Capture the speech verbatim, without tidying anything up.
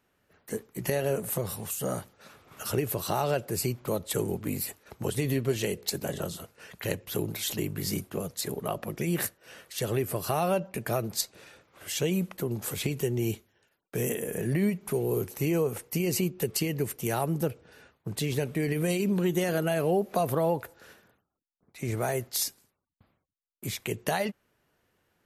In dieser so ein bisschen verkarrten Situation, wobei ich muss nicht überschätzen, das ist also keine besonders schlimme Situation, aber gleich ist es ein bisschen verkarrt, der ganz schreibt und verschiedene Leute, die, die auf diese Seite ziehen, auf die andere. Und es ist natürlich wie immer in dieser Europafrage, die Schweiz ist geteilt.